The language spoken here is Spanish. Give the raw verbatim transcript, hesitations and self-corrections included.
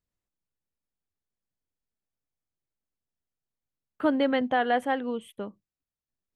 Condimentarlas al gusto.